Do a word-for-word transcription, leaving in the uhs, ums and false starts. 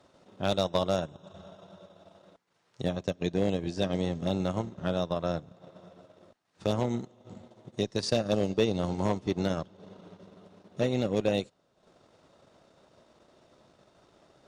على ضلال، يعتقدون بزعمهم أنهم على ضلال، فهم يتساءلون بينهم وهم في النار: أين أولئك